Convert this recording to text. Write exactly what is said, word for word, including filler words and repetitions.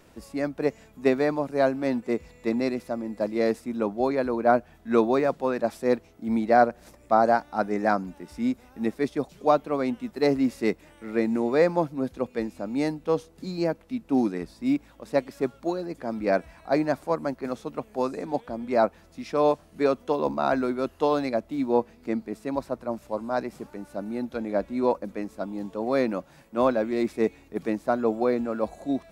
Siempre debemos realmente tener esa mentalidad de decir, lo voy a lograr, lo voy a poder hacer y mirar para adelante, ¿sí? En Efesios cuatro veintitrés dice, renovemos nuestros pensamientos y actitudes, ¿sí? O sea que se puede cambiar. Hay una forma en que nosotros podemos cambiar. Si yo veo todo malo y veo todo negativo, que empecemos a transformar ese pensamiento negativo en pensamiento bueno, ¿no? La Biblia dice, eh, pensar lo bueno, lo justo,